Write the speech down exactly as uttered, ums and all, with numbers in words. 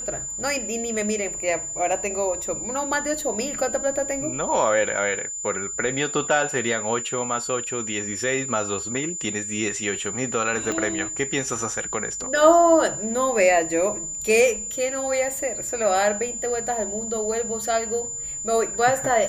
No, y, y ni me miren, porque ya ahora tengo ocho, no, más de ocho mil. ¿Cuánta plata tengo? No, a ver, a ver, por el premio total serían ocho más ocho, dieciséis más dos mil, tienes dieciocho mil dólares de premio. ¿Qué piensas hacer con esto? No, no vea yo. ¿Qué, qué no voy a hacer? Se lo voy a dar veinte vueltas al mundo, vuelvo, salgo. Me voy, voy hasta